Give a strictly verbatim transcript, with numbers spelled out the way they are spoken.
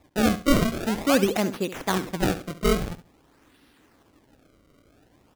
and saw the empty expanse of earth before her.